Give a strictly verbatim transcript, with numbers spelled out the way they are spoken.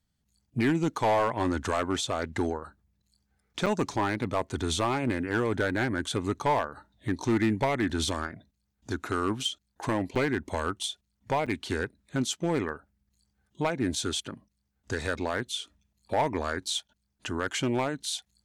Near the car on the driver's side door. Tell the client about the design and aerodynamics of the car, including body design, the curves, chrome-plated parts, body kit, and spoiler, lighting system, the headlights, fog lights, direction lights,